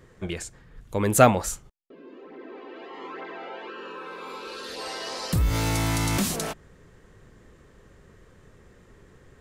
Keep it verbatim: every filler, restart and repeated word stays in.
Comenzamos.